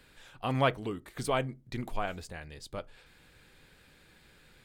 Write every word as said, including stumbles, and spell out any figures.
Unlike Luke, because I didn't quite understand this, but